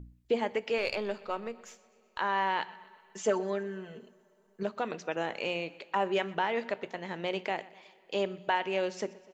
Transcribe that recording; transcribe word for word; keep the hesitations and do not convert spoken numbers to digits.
Fíjate que en los cómics, ah, según los cómics, ¿verdad? Eh, habían varios Capitanes América en varios sectores